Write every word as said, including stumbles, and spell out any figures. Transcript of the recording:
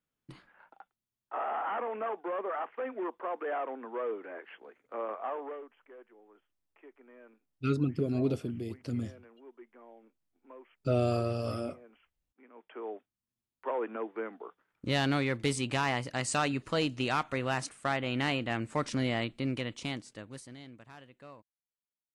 Uh, I don't know, brother. I think we're probably out on the road, actually. Uh, our road schedule is kicking in. لازم تبقى موجودة في البيت. تمام. And we'll be gone most uh, weekends, you know, till probably November. Yeah, I know you're a busy guy. I, I saw you played the Opry last Friday night. Unfortunately, I didn't get a chance to listen in, but how did it go?